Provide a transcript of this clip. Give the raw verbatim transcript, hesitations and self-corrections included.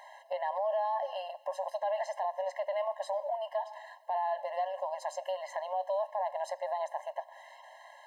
enamora y, por supuesto, también las instalaciones que tenemos, que son únicas para albergar el Congreso. Así que les animo a todos para que no se pierdan esta cita.